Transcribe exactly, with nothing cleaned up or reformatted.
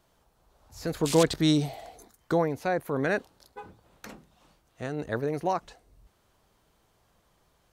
Since we're going to be going inside for a minute, and everything's locked.